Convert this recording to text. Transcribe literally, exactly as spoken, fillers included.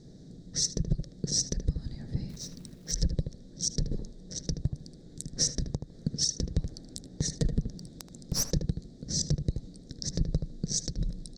Stipple, stipple on your face. Stipple, stipple, stipple. Stipple, stipple, stipple. Stipple, stipple, stipple, stipple.